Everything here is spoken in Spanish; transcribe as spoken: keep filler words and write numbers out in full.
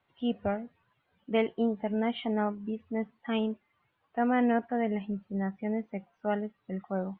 Skipper, del International Business Times, toma nota de las insinuaciones sexuales del juego.